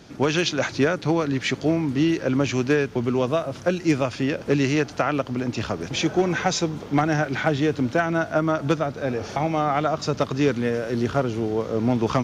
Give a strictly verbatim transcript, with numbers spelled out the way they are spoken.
وجيش الاحتياط هو اللي باش يقوم بالمجهودات وبالوظائف الإضافية اللي هي تتعلق بالانتخابات، باش يكون حسب معناها الحاجيات نتاعنا، أما بضعة آلاف هما على أقصى تقدير اللي خرجوا منذ خمس